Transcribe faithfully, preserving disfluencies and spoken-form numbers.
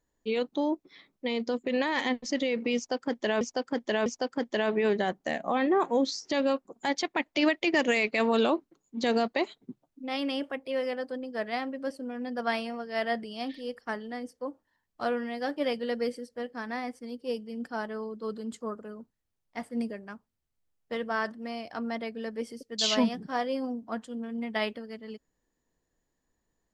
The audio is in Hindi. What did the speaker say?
ये तो, नहीं तो फिर ना ऐसे रेबीज का खतरा इसका खतरा इसका खतरा भी हो जाता है। और ना उस जगह को- अच्छा, पट्टी वट्टी कर रहे हैं क्या वो लोग जगह पे? नहीं नहीं, पट्टी वगैरह तो नहीं कर रहे हैं अभी, बस उन्होंने दवाइयाँ वगैरह दी हैं कि ये खा लेना इसको। और उन्होंने कहा कि रेगुलर बेसिस पर खाना है, ऐसे नहीं कि एक दिन खा रहे हो दो दिन छोड़ रहे हो, ऐसे नहीं करना। फिर बाद में अब मैं रेगुलर बेसिस पे अच्छा। दवाइयाँ खा रही हूँ, और जो उन्होंने डाइट वगैरह